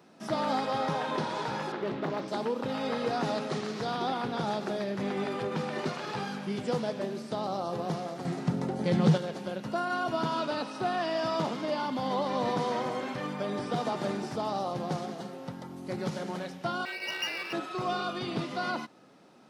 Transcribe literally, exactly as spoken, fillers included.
Que estabas aburrida sin ganas de mí, y yo me pensaba que no te despertaba deseos de amor. Pensaba, pensaba que yo te molestaba en tu habitación.